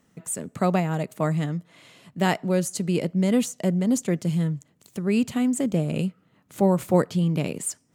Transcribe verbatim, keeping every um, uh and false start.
probiotic for him that was to be administ- administered to him three times a day for fourteen days.